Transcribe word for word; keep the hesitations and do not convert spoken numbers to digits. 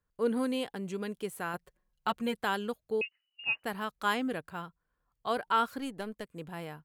انہوں نے انجمن کے ساتھ اپنے تعلق کو اس طرح قائم رکھا اور آخری دم تک نبھایا ۔